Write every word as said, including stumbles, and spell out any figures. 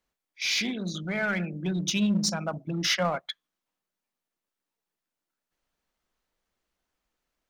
She is wearing blue jeans and a blue shirt.